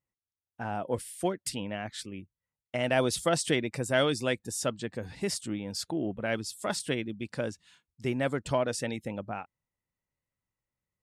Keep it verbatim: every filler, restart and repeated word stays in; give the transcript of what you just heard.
uh, or fourteen actually. And I was frustrated because I always liked the subject of history in school, but I was frustrated because they never taught us anything about